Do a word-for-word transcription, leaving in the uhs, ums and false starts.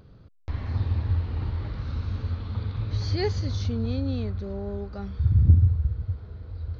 все сочинения долга